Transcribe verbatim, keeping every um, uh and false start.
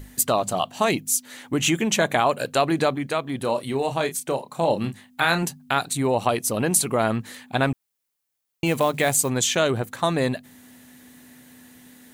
Startup Heights, which you can check out at w w w dot your heights dot com and at Your Heights on Instagram. And I'm many of our guests on this show have come in